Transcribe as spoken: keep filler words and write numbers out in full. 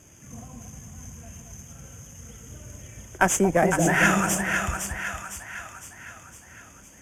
I'll see you guys in the house.